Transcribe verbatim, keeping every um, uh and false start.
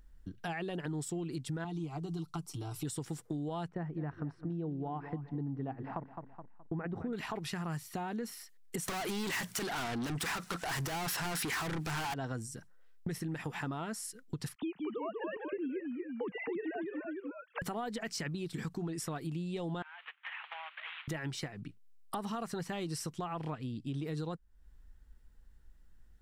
أعلن عن وصول إجمالي عدد القتلى في صفوف قواته إلى خمسمئة وواحد من اندلاع الحرب. ومع دخول الحرب شهرها الثالث، إسرائيل حتى الآن لم تحقق أهدافها في حربها على غزة، مثل محو حماس وتفكيك. تراجعت شعبية الحكومة الإسرائيلية وما عادت تحظى بأي دعم شعبي. أظهرت نتائج استطلاع الرأي اللي أجرت